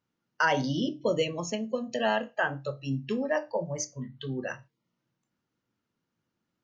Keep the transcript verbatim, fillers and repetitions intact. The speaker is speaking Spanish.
Allí podemos encontrar tanto pintura como escultura.